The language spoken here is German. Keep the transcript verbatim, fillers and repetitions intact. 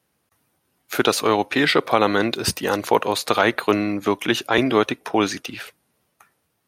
Für das Europäische Parlament ist die Antwort aus drei Gründen wirklich eindeutig positiv.